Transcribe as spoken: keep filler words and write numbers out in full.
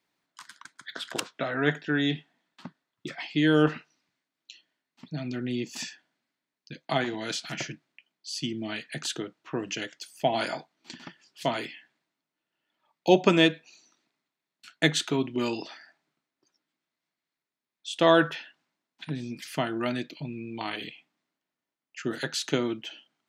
export directory. Yeah, here underneath the iOS, I should see my Xcode project file. If I open it, Xcode will start, and if I run it on my through Xcode